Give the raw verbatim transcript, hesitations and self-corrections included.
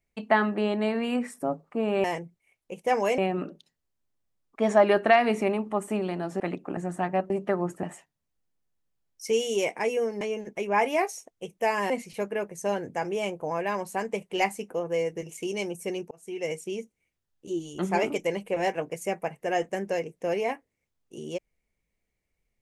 Y también he visto que, Está bueno. em, que salió otra de Misión Imposible, no sé, películas, esa saga, si te gustas. Sí, hay un, hay un- hay varias. Están, y yo creo que son también, como hablábamos antes, clásicos de- del cine, Misión Imposible, decís, y sabes que Ujú. tenés que ver, aunque sea para estar al tanto de la historia. Y